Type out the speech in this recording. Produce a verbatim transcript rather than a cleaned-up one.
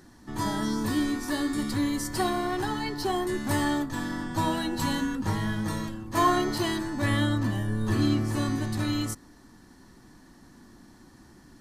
The leaves on the trees turn orange and brown, orange and brown, orange and brown. The leaves on the trees.